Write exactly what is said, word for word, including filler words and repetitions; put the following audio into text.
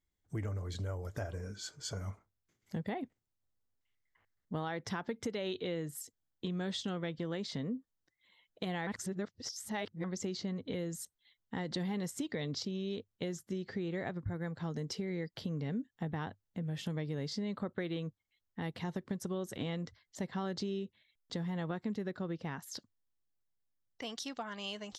we don't always know what that is. So, okay. Well, our topic today is emotional regulation. And our next conversation is uh, Johanna Seagren. She is the creator of a program called Interior Kingdom about emotional regulation, incorporating uh, Catholic principles and psychology. Johanna, welcome to the Kolbe Cast. Thank you, Bonnie. Thank